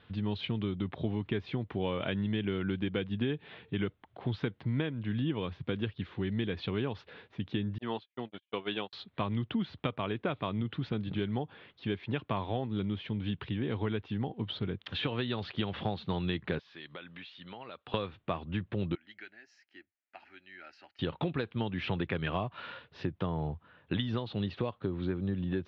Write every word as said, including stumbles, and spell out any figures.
dimension de, de provocation pour euh, animer le, le débat d'idées. Et le concept même du livre, c'est pas dire qu'il faut aimer la surveillance, c'est qu'il y a une dimension de surveillance par nous tous, pas par l'État, par nous tous individuellement, qui va finir par rendre la notion de vie privée relativement obsolète. Surveillance qui en France n'en est qu'à ses balbutiements, la preuve par Dupont de Ligonnès qui est parvenu à sortir complètement du champ des caméras. C'est en lisant son histoire que vous est venue l'idée de